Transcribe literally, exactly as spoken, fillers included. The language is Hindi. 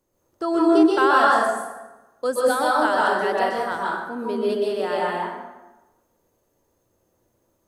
तो उनके पास उस गांव का जो राजा था वो मिलने के लिए आया।